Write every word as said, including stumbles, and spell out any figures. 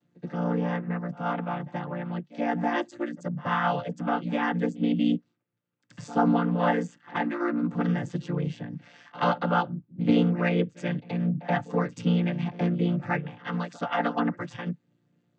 Like, oh, yeah, I've never thought about it that way. I'm like, yeah, that's what it's about. It's about, yeah, this maybe someone was, I've never been put in that situation, uh, about being raped and, and at fourteen and, and being pregnant. I'm like, so I don't want to pretend